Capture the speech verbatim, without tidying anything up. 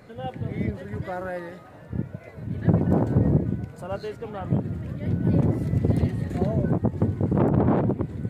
interview कर रहे हैं सलाह तेज कम ना